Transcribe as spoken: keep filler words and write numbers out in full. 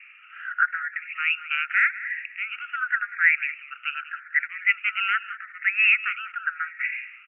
atau jenis lainnya kan, dan juga film-film lainnya seperti itu. Dan kalau saya bisa dilihat foto-fotonya ya tadi itu memang